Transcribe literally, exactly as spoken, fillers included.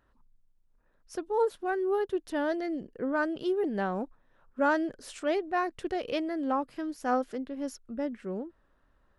Suppose one were to turn and run even now, run straight back to the inn and lock himself into his bedroom.